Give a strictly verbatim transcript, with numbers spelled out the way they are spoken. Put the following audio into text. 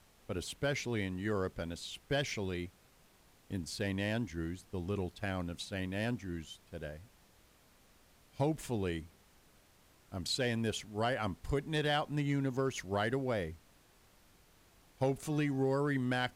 but especially in Europe and especially in Saint Andrews, the little town of Saint Andrews today. Hopefully, I'm saying this right, I'm putting it out in the universe right away. Hopefully Rory Mac